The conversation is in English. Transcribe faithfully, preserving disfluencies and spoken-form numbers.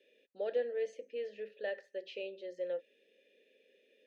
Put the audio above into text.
Modern recipes reflect the changes in a